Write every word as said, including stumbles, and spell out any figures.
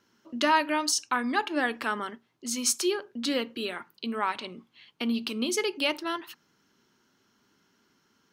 Diagrams are not very common, they still do appear in writing, and you can easily get one